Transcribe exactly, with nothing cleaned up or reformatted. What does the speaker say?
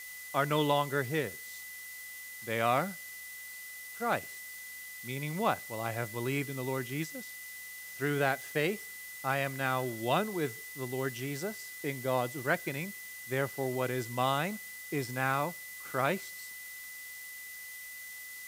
are no longer his. They are Christ. Meaning what? Well, I have believed in the Lord Jesus. Through that faith, I am now one with the Lord Jesus in God's reckoning. Therefore, what is mine is now Christ's.